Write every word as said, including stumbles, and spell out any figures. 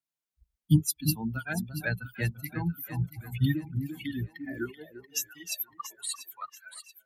Insbesondere bei der Fertigung von Profil- und Filmteilen ist dies von großem Vorteil.